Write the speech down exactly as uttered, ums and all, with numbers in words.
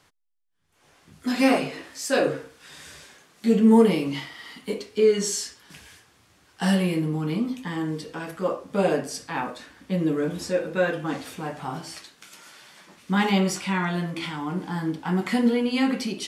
Okay, so good morning. It is early in the morning and I've got birds out in the room, so a bird might fly past. My name is Carolyn Cowan and I'm a Kundalini yoga teacher.